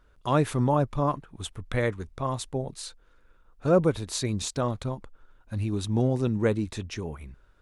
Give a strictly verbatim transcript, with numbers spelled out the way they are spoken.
I, for my part, was prepared with passports. Herbert had seen Startop, and he was more than ready to join.